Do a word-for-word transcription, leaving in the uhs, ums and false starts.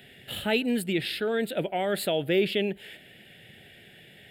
heightens the assurance of our salvation